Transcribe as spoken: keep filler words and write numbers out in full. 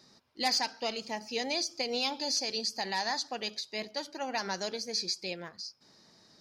Las actualizaciones tenían que ser instaladas por expertos programadores de sistemas.